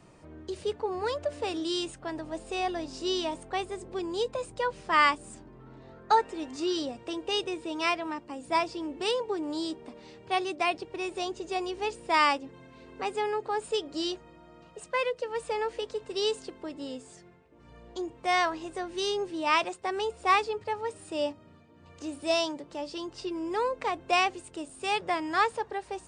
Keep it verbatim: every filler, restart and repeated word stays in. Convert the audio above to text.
E fico muito feliz quando você elogia as coisas bonitas que eu faço. Outro dia, tentei desenhar uma paisagem bem bonita para lhe dar de presente de aniversário, mas eu não consegui. Espero que você não fique triste por isso. Então, resolvi enviar esta mensagem para você, dizendo que a gente nunca deve esquecer da nossa profissão.